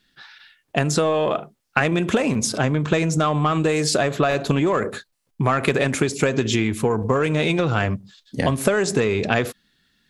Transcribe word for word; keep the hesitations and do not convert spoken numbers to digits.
And so I'm in planes. I'm in planes now. Mondays, I fly to New York, market entry strategy for Boehringer Ingelheim. Yeah. On Thursday, I